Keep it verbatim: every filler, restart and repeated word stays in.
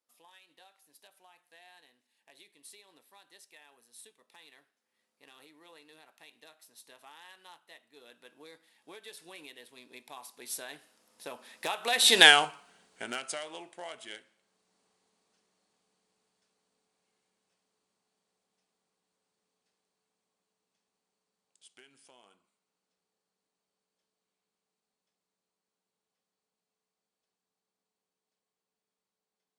flying ducks and stuff like that. And as you can see on the front, this guy was a super painter. You know, he really knew how to paint ducks and stuff. I'm not that good, but we're we're just winging it, as we, we possibly say. So God bless you now. And that's our little project. It's been fun.